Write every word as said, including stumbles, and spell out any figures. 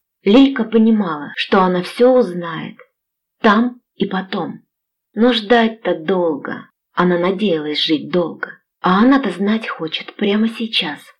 Лилька понимала, что она все узнает. Там и потом. Но ждать-то долго. Она надеялась жить долго. А она-то знать хочет прямо сейчас.